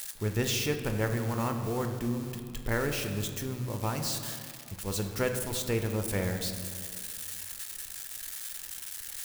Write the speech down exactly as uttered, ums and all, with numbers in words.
Were this ship and everyone on board doomed to perish in this tomb of ice? It was a dreadful state of affairs.